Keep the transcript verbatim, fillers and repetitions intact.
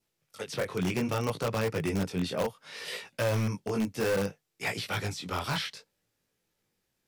Zwei Kolleginnen waren noch dabei, bei denen natürlich auch. Ähm, und äh, ja, ich war ganz überrascht.